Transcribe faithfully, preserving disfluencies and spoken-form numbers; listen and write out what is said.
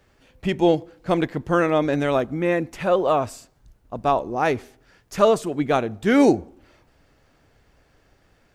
People come to Capernaum and they're like, man, tell us about life. Tell us what we got to do.